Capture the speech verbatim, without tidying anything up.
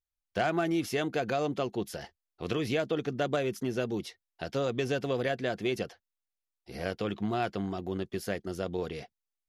Там они всем кагалам толкутся. В друзья только добавить не забудь, а то без этого вряд ли ответят. Я только матом могу написать на заборе.